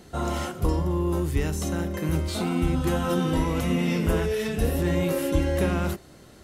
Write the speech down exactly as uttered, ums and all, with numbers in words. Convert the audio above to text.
Ouve essa cantiga, morena, vem ficar